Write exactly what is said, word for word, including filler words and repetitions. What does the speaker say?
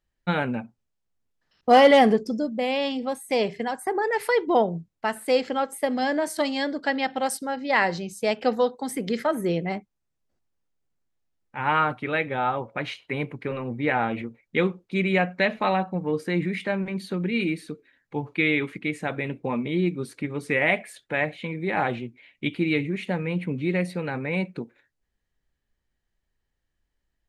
Ana, Oi, Leandro, tudo bem? E você? Final de semana foi bom. Passei final de semana sonhando com a minha próxima viagem, se é que eu vou conseguir fazer, né? ah, que legal, faz tempo que eu não viajo. Eu queria até falar com você justamente sobre isso, porque eu fiquei sabendo com amigos que você é expert em viagem e queria justamente um direcionamento